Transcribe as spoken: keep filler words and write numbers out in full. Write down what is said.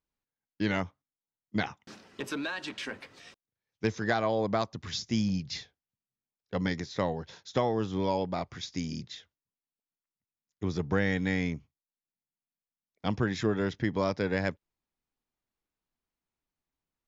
You know? No. It's a magic trick. They forgot all about the prestige. They'll make it Star Wars. Star Wars was all about prestige. It was a brand name. I'm pretty sure there's people out there that have